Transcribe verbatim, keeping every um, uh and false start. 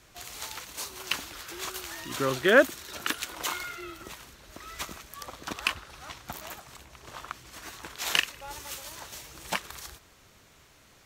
You girls good?